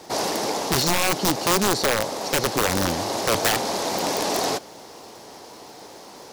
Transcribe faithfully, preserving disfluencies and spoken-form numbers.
石の大きい渓流層をした時はね、こういった